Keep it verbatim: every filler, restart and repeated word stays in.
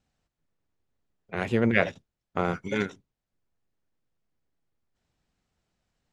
อ่าครีมกันแดดอ่า